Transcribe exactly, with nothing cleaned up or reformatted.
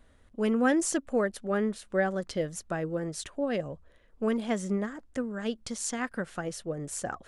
When one supports one's relatives by one's toil, one has not the right to sacrifice oneself.